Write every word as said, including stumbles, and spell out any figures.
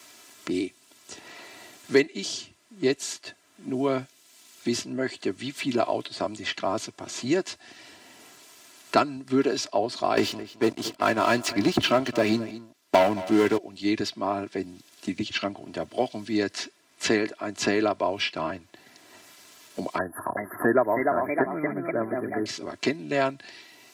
b. Wenn ich jetzt nur wissen möchte, wie viele Autos haben die Straße passiert, dann würde es ausreichen, wenn ich eine einzige Lichtschranke dahin bauen würde und jedes Mal, wenn die Lichtschranke unterbrochen wird, zählt ein Zählerbaustein um einen Zählerbaustein. Wir müssen aber kennenlernen.